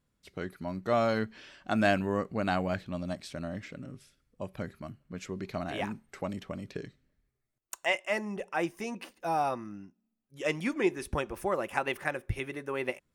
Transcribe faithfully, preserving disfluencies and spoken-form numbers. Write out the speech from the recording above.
Pokemon Go, and then we're we're now working on the next generation of, of Pokemon, which will be coming out yeah. in twenty twenty-two. And I think, um, and you've made this point before, like how they've kind of pivoted the way that